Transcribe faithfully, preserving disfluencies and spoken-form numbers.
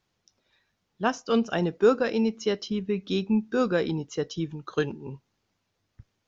Lasst uns eine Bürgerinitiative gegen Bürgerinitiativen gründen.